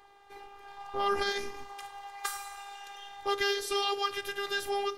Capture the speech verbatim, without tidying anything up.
Alright. Okay, so I want you to do this one with